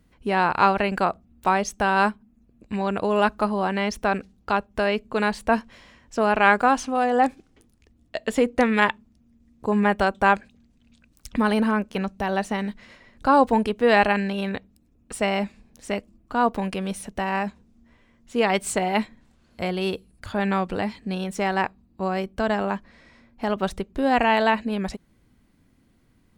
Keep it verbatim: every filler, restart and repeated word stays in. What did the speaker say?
ja aurinko paistaa mun ullakkohuoneiston kattoikkunasta suoraan kasvoille. Sitten mä, kun mä, tota, mä olin hankkinut tällaisen kaupunkipyörän, niin se, se kaupunki, missä tää sijaitsee, eli Grenoble, niin siellä voi todella helposti pyöräillä, niin mä sit